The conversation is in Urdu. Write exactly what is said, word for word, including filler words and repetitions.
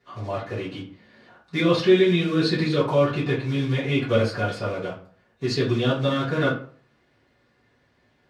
ہموار کرے گی۔ دی آسٹریلین یونیورسٹیز اکارڈ کی تکمیل میں ایک برس کا عرصہ لگا۔ اسے بنیاد بنا کر اب